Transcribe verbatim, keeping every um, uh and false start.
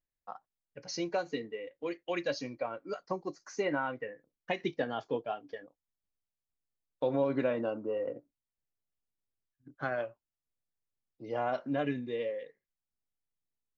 あ、やっぱ新幹線で降り、降りた瞬間、うわ、豚骨くせえな、みたいな。帰ってきたな、福岡、みたいな。思うぐらいなんで、はい。いや、なるんで、